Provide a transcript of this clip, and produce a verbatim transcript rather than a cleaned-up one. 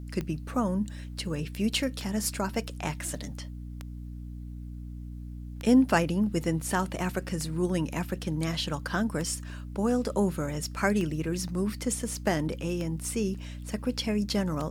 could be prone to a future catastrophic accident. Infighting within South Africa's ruling African National Congress boiled over as party leaders moved to suspend A N C Secretary General